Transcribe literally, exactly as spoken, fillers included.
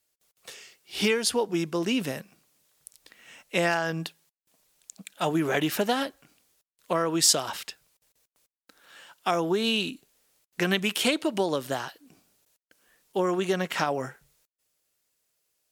Here's what we believe in. And are we ready for that? Or are we soft? Are we going to be capable of that? Or are we going to cower?